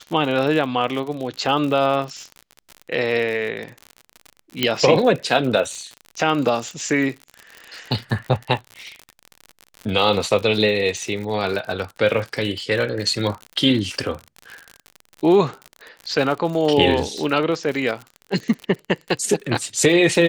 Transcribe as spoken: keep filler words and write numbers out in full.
maneras de llamarlo como chandas eh, y así. ¿Cómo chandas? Chandas, sí. No, nosotros le decimos a, la- a los perros callejeros, le decimos quiltro. Uh, suena como Quil. una grosería. Sí, sí, sí,